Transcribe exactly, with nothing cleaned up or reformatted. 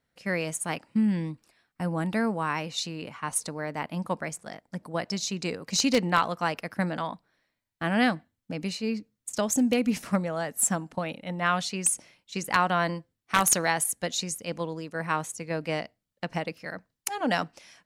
curious, like, hmm, I wonder why she has to wear that ankle bracelet. Like, what did she do? Because she did not look like a criminal. I don't know. Maybe she stole some baby formula at some point, and now she's she's out on house arrest, but she's able to leave her house to go get a pedicure. I don't know.